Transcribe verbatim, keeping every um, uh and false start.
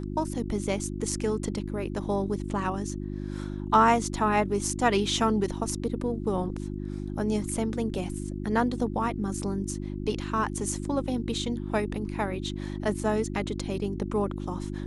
also possessed the skill to decorate the hall with flowers. Eyes tired with study shone with hospitable warmth on the assembling guests, and under the white muslins beat hearts as full of ambition, hope and courage as those agitating the broadcloth